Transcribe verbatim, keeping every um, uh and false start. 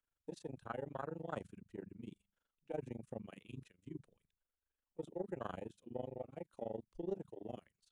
This entire modern life, it appeared to me, judging from my ancient viewpoint, was organized along what I call political lines.